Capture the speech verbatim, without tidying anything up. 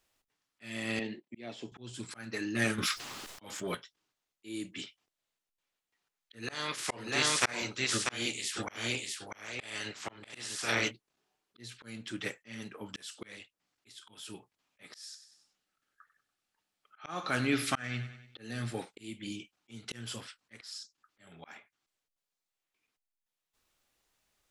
And we are supposed to find the length of what? A B. The length from this side, this side is y, is y, and from this side, this point to the end of the square is also x. How can you find the length of A B in terms of x and y?